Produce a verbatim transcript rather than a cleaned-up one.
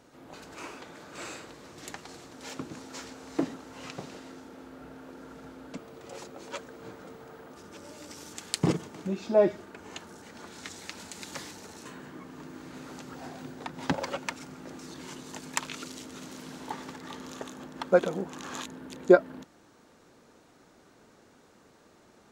Nicht schlecht. Weiter hoch. Ja.